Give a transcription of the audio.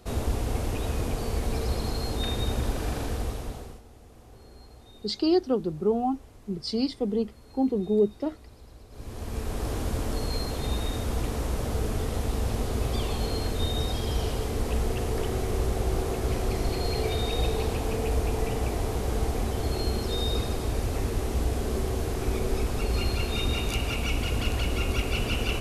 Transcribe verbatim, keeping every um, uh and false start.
De skea troch de brân yn de tsiisfabryk komt op goed techt.